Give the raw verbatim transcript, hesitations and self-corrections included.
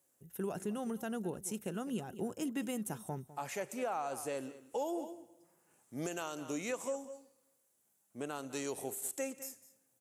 Filwaqt li numru ta' negozji kellhom jagħlqu il-bibien tagħhom. Għax qed jagħżel hu min għandu jieħu, min għandu jieħu ftit